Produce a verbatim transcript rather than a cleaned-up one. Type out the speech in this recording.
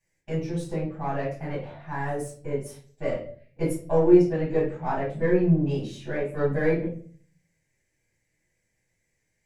Interesting product, and it has its fit. It's always been a good product, very niche, right, for a very